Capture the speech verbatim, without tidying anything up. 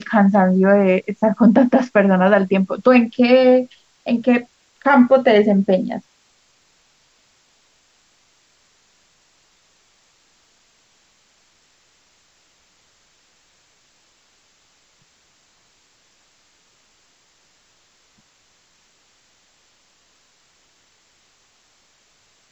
cansancio de estar con tantas personas al tiempo. ¿Tú en qué, en qué campo te desempeñas?